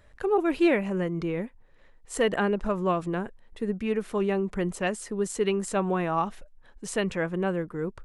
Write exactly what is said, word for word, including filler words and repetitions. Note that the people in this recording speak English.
"Come over here, Helene dear," said Anna Pavlovna to the beautiful young princess who was sitting some way off, the centre of another group.